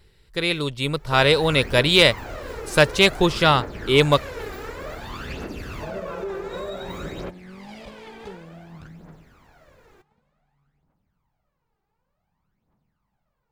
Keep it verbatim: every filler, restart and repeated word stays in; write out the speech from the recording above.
घरेलू जिम थाह्‌र होने करियै सच्चैं खुश आं। एह् मक